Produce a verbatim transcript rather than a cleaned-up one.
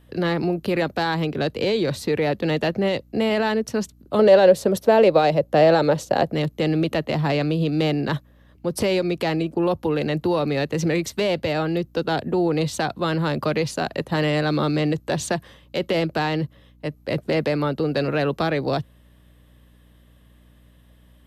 nämä mun kirjan päähenkilöt ei ole syrjäytyneitä. Että ne, ne elää nyt on elänyt sellaista välivaihetta elämässä, että ne ei ole tiennyt mitä tehdä ja mihin mennä. Mutta se ei ole mikään niinku lopullinen tuomio. Et esimerkiksi V P on nyt tota duunissa vanhainkodissa, että hänen elämä on mennyt tässä eteenpäin. Että et V P mä oon tuntenut reilu pari vuotta.